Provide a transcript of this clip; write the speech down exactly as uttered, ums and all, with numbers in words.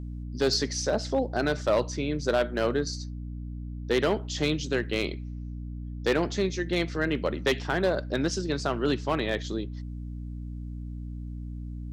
the successful N F L teams that I've noticed, they don't change their game. They don't change their game for anybody. They kind of, and this is going to sound really funny actually,